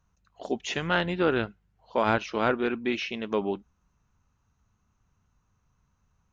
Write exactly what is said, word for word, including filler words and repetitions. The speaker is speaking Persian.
خب چه معنی داره خواهر شوهر بره بشینه و با